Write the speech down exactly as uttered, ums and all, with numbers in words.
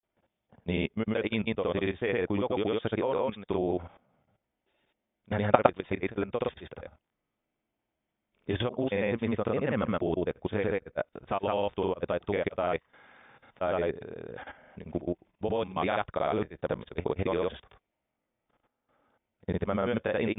niin meidän into oli se, että kun joku jossakin onnistuu, niin hän tarvitsee itselleen tossista. Ja se on usein, mistä on enemmän puute kuin se, että saa lohtua tai tukea tai, tai niin kuin voimaa jatkaa yrittämistä, kun he onnistuu. Niin mä myönnän, että